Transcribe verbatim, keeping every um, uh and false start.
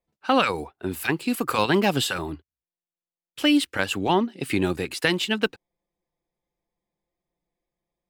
Hello, and thank you for calling Everzone. Please press one if you know the extension of the